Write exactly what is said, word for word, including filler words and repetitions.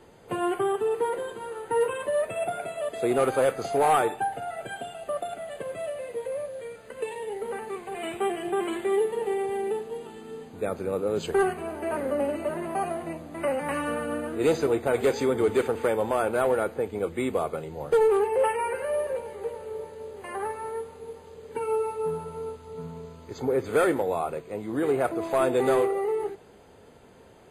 So you notice I have to slide. Down to the other string. It instantly kind of gets you into a different frame of mind. Now we're not thinking of bebop anymore. It's, it's very melodic, and you really have to find a note